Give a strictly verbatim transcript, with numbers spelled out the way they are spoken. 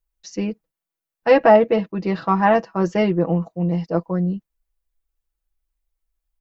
پرسید. آیا برای بهبودی خواهرت حاضری به اون خون اهدا کنی؟